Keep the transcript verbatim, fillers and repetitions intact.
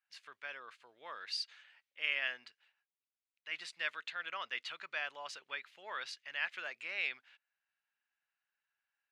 for better or for worse. And they just never turned it on. They took a bad loss at Wake Forest, and after that game,